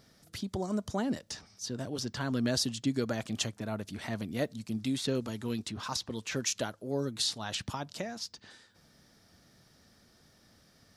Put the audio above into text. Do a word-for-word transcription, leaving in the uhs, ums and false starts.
people on the planet. So that was a timely message. Do go back and check that out if you haven't yet. You can do so by going to hospitalchurch.org slash podcast.